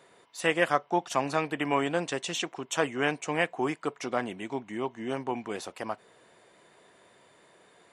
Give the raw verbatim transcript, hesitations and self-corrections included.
세계 각국 정상들이 모이는 제칠십구 차 유엔 총회 고위급 주간이 미국 뉴욕 유엔 본부에서 개막